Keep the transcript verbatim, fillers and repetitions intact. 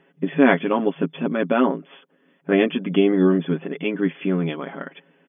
In fact, it almost upset my balance, and I entered the gaming rooms with an angry feeling in my heart.